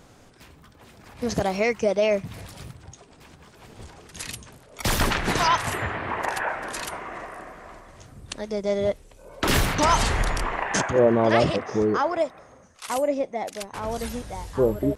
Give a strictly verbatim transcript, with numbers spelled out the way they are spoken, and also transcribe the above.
Just got a haircut there. Pop. I did it. Pop. Yeah, no, that's I, I would have, I would have hit that, bro. I would have hit that. I would have.